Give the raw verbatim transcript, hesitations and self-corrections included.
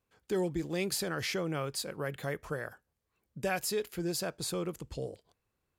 There will be links in our show notes at Red Kite Prayer. That's it for this episode of The Poll.